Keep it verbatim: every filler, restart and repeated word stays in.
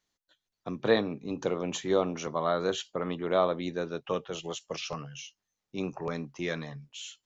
Emprèn intervencions avalades per a millorar la vida de totes les persones, incloent-hi a nens.